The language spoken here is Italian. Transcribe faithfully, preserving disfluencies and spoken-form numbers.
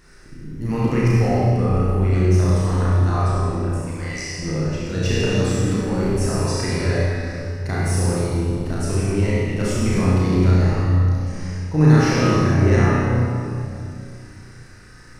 il mondo Britpop, per cui ho iniziato a suonare la chitarra, suonavo i pezzi di Massive, eccetera, eccetera. Da subito poi ho iniziato a scrivere canzoni, canzoni mie e da subito anche in italiano. Come nasce la mia carriera?